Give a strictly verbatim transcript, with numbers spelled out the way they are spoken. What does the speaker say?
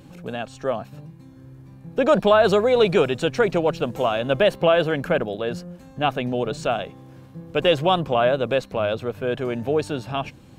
without strife. The good players are really good. It's a treat to watch them play, and the best players are incredible. There's nothing more to say. But there's one player the best players refer to in voices hushed